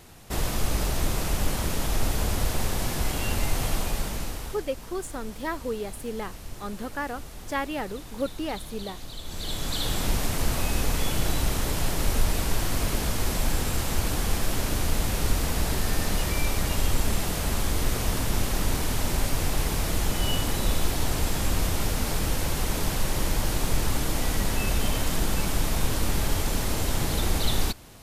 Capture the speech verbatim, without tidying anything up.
ଦେଖୁ ଦେଖୁ ସନ୍ଧ୍ୟା ହୋଇ ଆସିଲା, ଅନ୍ଧକାର ଚାରିଆଡ଼ୁ ଘୋଟି ଆସିଲା।